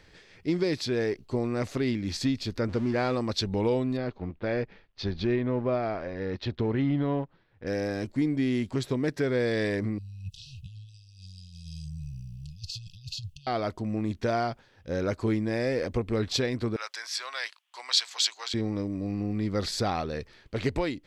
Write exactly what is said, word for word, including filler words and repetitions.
Invece con Frilli sì, c'è tanta Milano, ma c'è Bologna con te, c'è Genova, eh, c'è Torino, eh, quindi questo mettere mh, la comunità, eh, la Coinè è proprio al centro dell'attenzione, come se fosse quasi un, un universale, perché poi